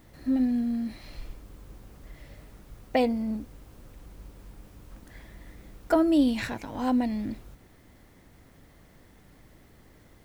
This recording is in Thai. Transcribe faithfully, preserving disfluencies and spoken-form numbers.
มันเป็นก็มีค่ะแต่ว่ามัน